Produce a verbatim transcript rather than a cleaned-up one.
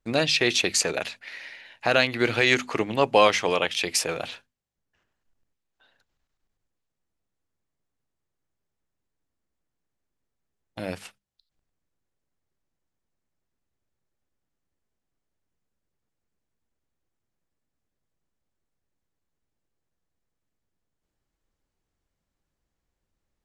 şey çekseler. Herhangi bir hayır kurumuna bağış olarak çekseler. Evet.